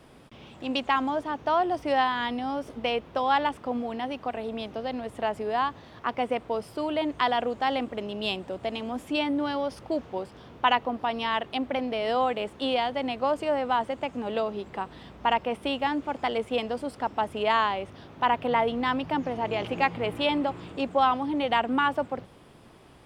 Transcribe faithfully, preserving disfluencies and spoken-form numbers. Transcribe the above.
Invitamos a todos los ciudadanos de todas las comunas y corregimientos de nuestra ciudad a que se postulen a la Ruta del Emprendimiento. Tenemos cien nuevos cupos para acompañar emprendedores, ideas de negocio de base tecnológica, para que sigan fortaleciendo sus capacidades, para que la dinámica empresarial siga creciendo y podamos generar más oportunidades.